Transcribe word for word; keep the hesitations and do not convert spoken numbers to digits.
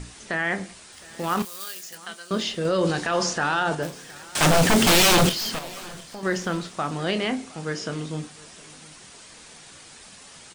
certo? Com a mãe, sentada no chão, na calçada, tá muito quente, sol. Conversamos com a mãe, né? Conversamos um